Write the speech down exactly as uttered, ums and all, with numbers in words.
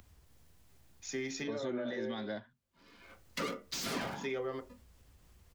Sí, sí. ¿O solo lees manga? Sí, obviamente.